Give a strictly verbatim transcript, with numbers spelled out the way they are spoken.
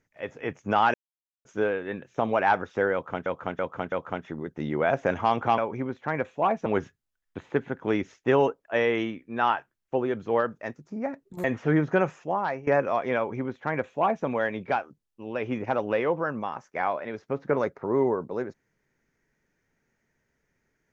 it's it's not it's a somewhat adversarial country, country, country, country with the U S and Hong Kong. He was trying to fly some was specifically still a not fully absorbed entity yet, and so he was going to fly. He had uh, you know he was trying to fly somewhere, and he got he had a layover in Moscow, and he was supposed to go to like Peru or I believe it's